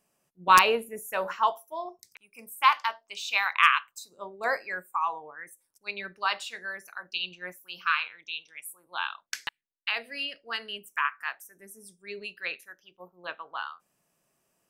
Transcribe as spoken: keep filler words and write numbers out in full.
Why is this so helpful? You can set up the Share app to alert your followers when your blood sugars are dangerously high or dangerously low. Everyone needs backup, so this is really great for people who live alone.